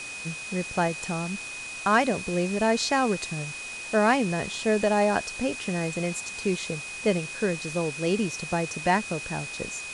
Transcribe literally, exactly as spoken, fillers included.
replied Tom. "I don't believe that I shall return, for I am not sure that I ought to patronize an institution that encourages old ladies to buy tobacco pouches."